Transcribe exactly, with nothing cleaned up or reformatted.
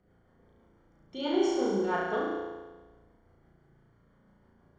¿Tienes un gato?